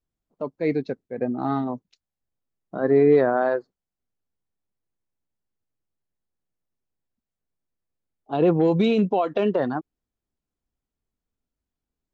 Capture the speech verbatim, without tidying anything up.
सबका ही तो चक्कर है ना। अरे यार। अरे वो भी इम्पोर्टेंट है ना।